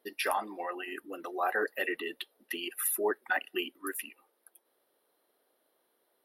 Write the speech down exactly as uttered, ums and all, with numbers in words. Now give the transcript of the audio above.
John Morley when the latter edited the "Fortnightly Review".